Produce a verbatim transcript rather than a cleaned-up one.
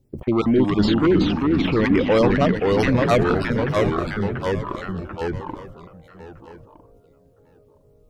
To remove the screws securing the oil pump, oil pump, cover, cover, cover, cover, cover.